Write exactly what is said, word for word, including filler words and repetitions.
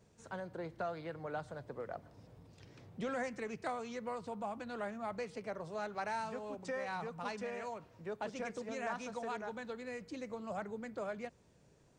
¿Han entrevistado a Guillermo Lasso en este programa? Yo los he entrevistado a Guillermo Lasso más o menos las mismas veces que a Rosoda Alvarado, yo escuché, a yo escuché, Jaime León. Así que tú vienes aquí con argumentos, vienes de Chile con los argumentos aliados.